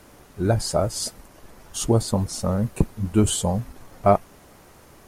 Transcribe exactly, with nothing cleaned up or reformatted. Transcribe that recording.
Lassas, soixante-cinq, deux cents A.